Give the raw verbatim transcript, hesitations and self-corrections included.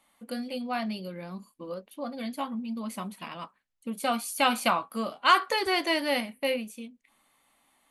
跟另外那个人合作，那个人叫什么名字我想不起来了，就叫叫小哥啊，对对对对，费玉清。